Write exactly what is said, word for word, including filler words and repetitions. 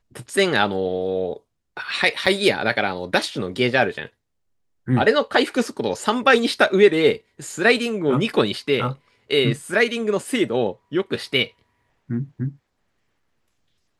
突然、あのーハイ、ハイギア、だからあの、ダッシュのゲージあるじゃん。うん。あれの回復速度をさんばいにした上で、スライディングをあ、にこにして、あ、えー、うん、スライディングの精度を良くして、うん、うん。